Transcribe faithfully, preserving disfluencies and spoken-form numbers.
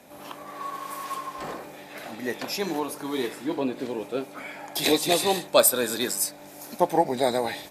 Блять, ну чем его расковырять? Ёбаный ты в рот, а? Вот с ножом пасть разрезать. Попробуй, да, давай.